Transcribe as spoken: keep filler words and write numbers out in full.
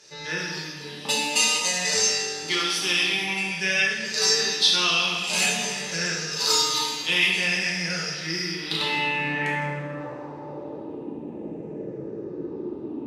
Gözlerinde çare eyle yarim.